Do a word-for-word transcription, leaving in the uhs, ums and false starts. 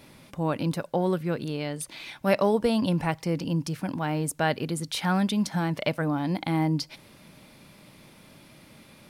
Report into all of your ears. We're all being impacted in different ways, but it is a challenging time for everyone, and